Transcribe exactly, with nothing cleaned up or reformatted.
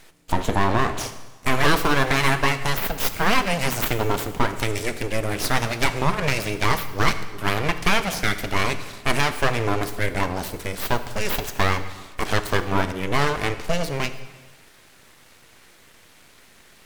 Thank you very much. And we also want to remind everybody that subscribing is the single most important thing that you can do to ensure that we get more amazing guests like Graham McTavish here today and have funny moments for you to listen to. So please subscribe. It helps out more than you know, and please make